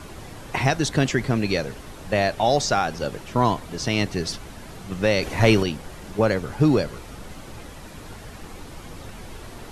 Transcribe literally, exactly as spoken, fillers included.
have this country come together, that all sides of it, Trump, DeSantis, Vivek, Haley, whatever, whoever,